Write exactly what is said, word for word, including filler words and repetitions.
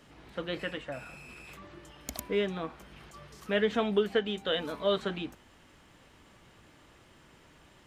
So guys, ito siya. Ayan no. Meron siyang bulsa dito and also dito.